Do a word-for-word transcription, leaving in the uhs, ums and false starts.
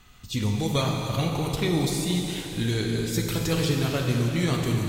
Tshilombo va rencontrer aussi le secrétaire général de l'ONU, Antonio